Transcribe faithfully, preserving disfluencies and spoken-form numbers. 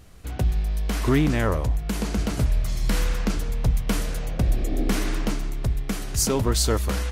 Green arrow. Silver surfer.